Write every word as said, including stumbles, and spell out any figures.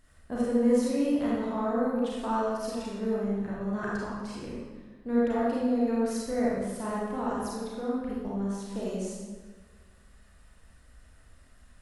Of the misery and the horror which followed such a ruin I will not talk to you, nor darken your young spirit with sad thoughts which grown people must face.